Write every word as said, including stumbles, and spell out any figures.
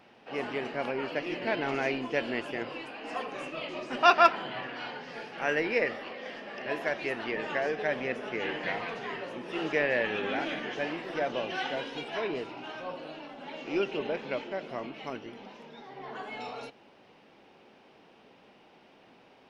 Pierdzielkawa, jest taki kanał na internecie. Ale jest. Elka Pierdzielka, Elka Wiercielka, Cinderella, Felicja Boska, wszystko jest. youtube kropka com chodzi.